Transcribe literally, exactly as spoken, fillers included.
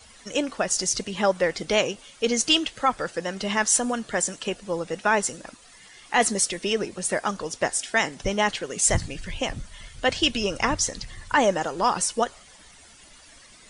An inquest is to be held there to-day, it is deemed proper for them to have some one present capable of advising them. As Mister Veeley was their uncle's best friend, they naturally sent me for him; but he being absent, I am at a loss what